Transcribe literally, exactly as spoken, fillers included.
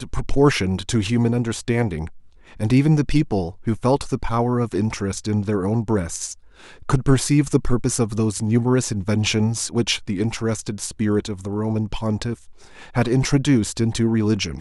proportioned to human understanding, and even the people who felt the power of interest in their own breasts could perceive the purpose of those numerous inventions which the interested spirit of the Roman pontiff had introduced into religion.